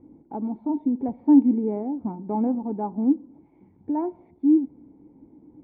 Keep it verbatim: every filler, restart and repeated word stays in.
à mon sens, une place singulière dans l'œuvre d'Aron, place qui